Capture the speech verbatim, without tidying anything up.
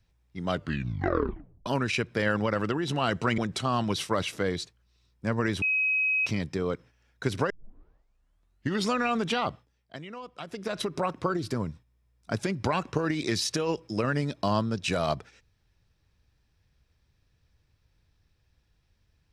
he might be ownership there and whatever. The reason why I bring when Tom was fresh-faced, everybody's can't do it, because Brady, he was learning on the job. And you know what? I think that's what Brock Purdy's doing. I think Brock Purdy is still learning on the job.